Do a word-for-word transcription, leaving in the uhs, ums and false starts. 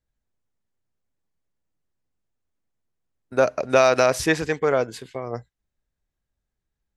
Da, da, da sexta temporada, você fala.